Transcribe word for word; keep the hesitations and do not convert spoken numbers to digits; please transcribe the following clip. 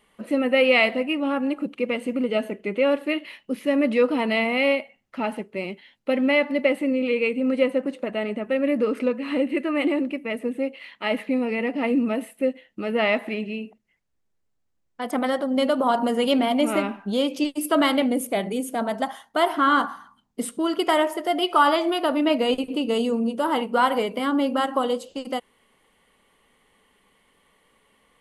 उससे मजा ये आया था कि वहां अपने खुद के पैसे भी ले जा सकते थे, और फिर उससे हमें जो खाना है खा सकते हैं। पर मैं अपने पैसे नहीं ले गई थी, मुझे ऐसा कुछ पता नहीं था, पर मेरे दोस्त लोग आए थे तो मैंने उनके पैसों से आइसक्रीम वगैरह खाई, मस्त मजा आया फ्री की। अच्छा, मतलब तुमने तो बहुत मजे किए, मैंने सिर्फ हाँ। ये चीज तो मैंने मिस कर दी इसका मतलब। पर हाँ, स्कूल की तरफ से तो नहीं, कॉलेज में कभी मैं गई थी, गई होंगी तो हरिद्वार गए थे हम एक बार कॉलेज की तरफ।